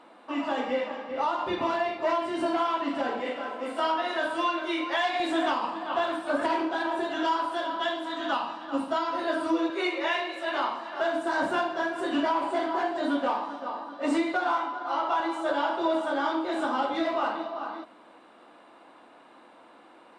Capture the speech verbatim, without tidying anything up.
चाहिए, आप भी बोले कौन सी सजा आनी चाहिए? इस्लाम रसूल की एक ही सजा, तन सर तन से जुदा, सर तन से जुदा। इस्लाम रसूल की एक ही सजा, तन सर तन से जुदा, सर तन से जुदा। इसी तरह आप अलैहिस्सलातु वस्सलाम के सहाबियों पर